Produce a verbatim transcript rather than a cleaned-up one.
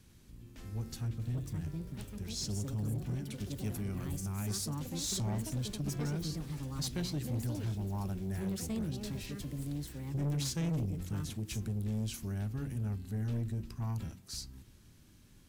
What type of implant? There's silicone implants, which give you a nice softness to the breast, especially if you don't have a lot of natural breast tissue. And then there's saline implants, which have been used forever and are very good products.